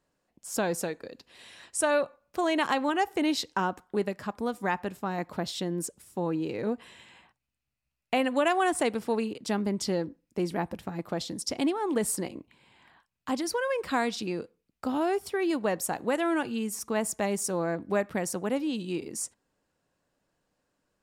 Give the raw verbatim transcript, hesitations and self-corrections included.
So, so good. So, Paulina, I want to finish up with a couple of rapid fire questions for you. And what I want to say before we jump into these rapid fire questions to anyone listening, I just want to encourage you, go through your website, whether or not you use Squarespace or WordPress or whatever you use.